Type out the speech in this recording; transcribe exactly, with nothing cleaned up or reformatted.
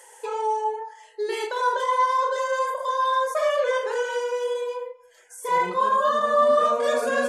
L'étendard de France est levé, c'est grand que ce